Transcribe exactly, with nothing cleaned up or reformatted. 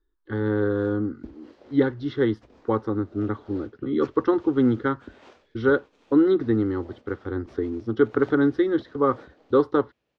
jak dzisiaj spłacany ten rachunek. No i od początku wynika, że on nigdy nie miał być preferencyjny. Znaczy preferencyjność chyba dostaw